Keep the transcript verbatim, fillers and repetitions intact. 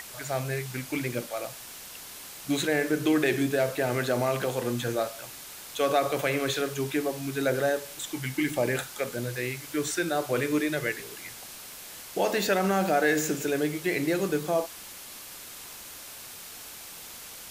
आपके सामने बिल्कुल नहीं कर पा रहा। दूसरे एंड पे दो डेब्यू थे आपके आमिर जमाल का, खुर्रम शहजाद का। चौथा आपका फ़हीम अशरफ, जो कि अब मुझे लग रहा है उसको बिल्कुल ही फारिग कर देना चाहिए, क्योंकि उससे ना बॉलिंग हो रही है ना बैटिंग हो रही है। बहुत ही शर्मनाक आ रहा है इस सिलसिले में, क्योंकि इंडिया को देखो आप